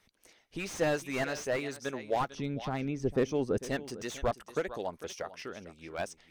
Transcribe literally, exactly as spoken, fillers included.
He says the N S A has been watching Chinese officials attempt to disrupt critical infrastructure in the U S